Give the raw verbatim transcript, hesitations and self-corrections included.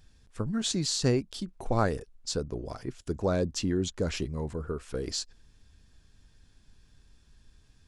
"For mercy's sake, keep quiet," said the wife, the glad tears gushing over her face.